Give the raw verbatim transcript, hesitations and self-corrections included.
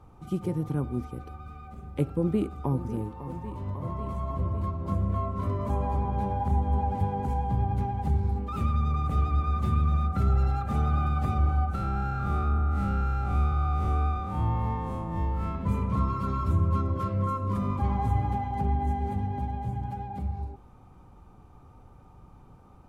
και τα τραγούδια του. Εκπομπή όγδοη.